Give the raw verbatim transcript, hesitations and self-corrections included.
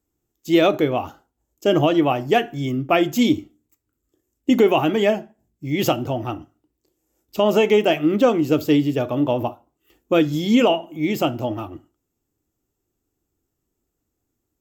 只有一句話，真可以話一言蔽之。呢句話係乜嘢？與神同行。創世記第五章二十四節就咁講法，話以諾與神同行。